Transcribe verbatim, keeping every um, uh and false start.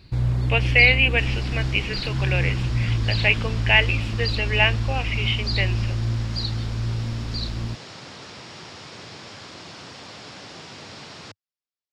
Posee diversos matices o colores. Las hay con cáliz desde blanco a fuchsia intenso.